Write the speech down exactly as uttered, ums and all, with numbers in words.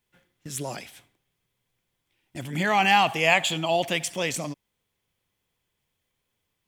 his life. And from here on out, the action all takes place on